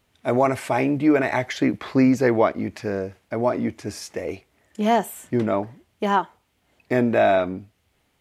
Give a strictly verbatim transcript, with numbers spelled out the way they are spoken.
I want to find you, and I actually, please, I want you to, I want you to stay. Yes. You know? Yeah. And um,